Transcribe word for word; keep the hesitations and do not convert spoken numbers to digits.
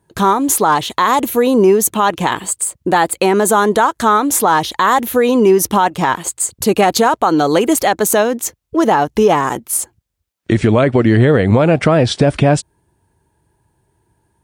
com slash ad-free news podcasts. That's amazon.com slash ad-free news podcasts to catch up on the latest episodes without the ads. If you like what you're hearing, why not try a StephCast?